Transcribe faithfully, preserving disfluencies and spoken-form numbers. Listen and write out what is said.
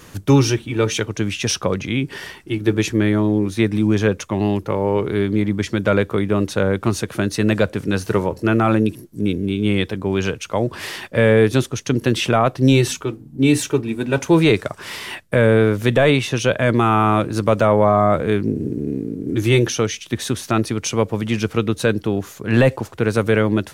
w dużych ilościach oczywiście szkodzi i gdybyśmy ją zjedli łyżeczką, to mielibyśmy daleko idące konsekwencje negatywne, zdrowotne, no ale nikt nie, nie, nie je tego łyżeczką. W związku z czym ten ślad nie jest, szko- nie jest szkodliwy dla człowieka. Wydaje się, że E M A zbadała większość tych substancji, bo trzeba powiedzieć, że producentów leków, które zawierają metforminę,